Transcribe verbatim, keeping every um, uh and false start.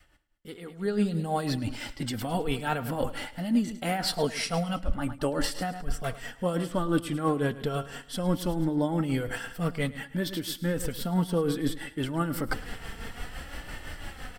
It, it really annoys me. Did you vote? Well, you got to vote. And then these assholes showing up at my doorstep with like, well, I just want to let you know that uh, so-and-so Maloney or fucking Mister Smith or so-and-so is, is, is running for...